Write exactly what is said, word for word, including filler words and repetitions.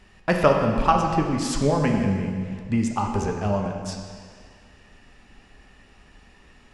I felt them positively swarming in me, these opposite elements.